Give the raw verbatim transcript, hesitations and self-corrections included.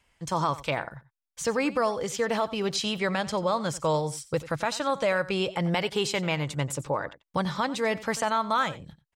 mental health care. Cerebral is here to help you achieve your mental wellness goals with professional therapy and medication management support. one hundred percent online.